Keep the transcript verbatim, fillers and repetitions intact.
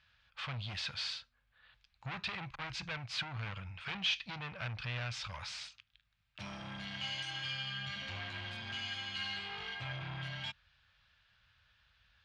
von Jesus. Gute Impulse beim Zuhören wünscht Ihnen Andreas Ross.